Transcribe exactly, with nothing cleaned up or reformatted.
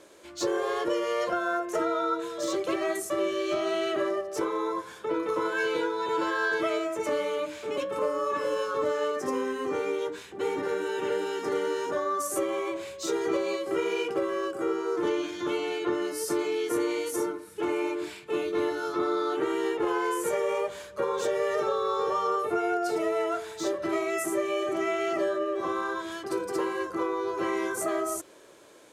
Je vais vingt ans, je gaspille le temps en croyant l'arrêter et pour le retenir, même le devancer, je n'ai fait que courir et me suis essoufflé, ignorant le passé. Quand je rends au futur, je précédais de moi toute conversation.